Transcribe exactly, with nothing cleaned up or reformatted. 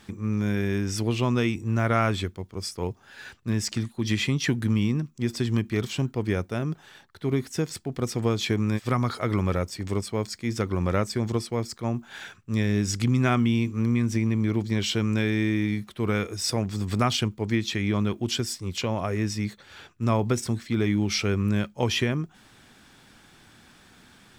złożonej na razie po prostu z kilkudziesięciu gmin. Jesteśmy pierwszym powiatem, który chce współpracować w ramach aglomeracji wrocławskiej, z aglomeracją wrocławską, z gminami, między innymi również, które są w naszym powiecie i one uczestniczą, a jest ich na obecną chwilę już osiem.